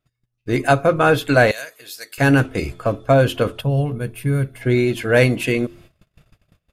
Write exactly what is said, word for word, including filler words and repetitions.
The uppermost layer is the canopy, composed of tall mature trees ranging